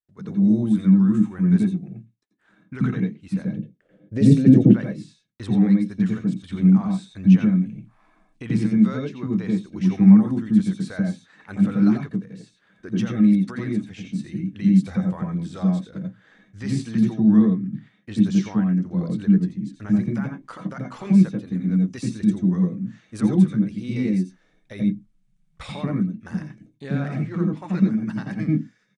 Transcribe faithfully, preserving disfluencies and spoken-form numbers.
but the walls and the roof were invisible. "Look at it," he said. "This little place is what makes the difference between us and Germany. It is in virtue of this that we shall model through to success, and for the lack of this, that Germany's brilliant efficiency leads to her final disaster. This little room is the shrine of the world's liberties." And I think that that concept in him of this little room is ultimately he is a parliament man. Yeah. If you're a parliament man,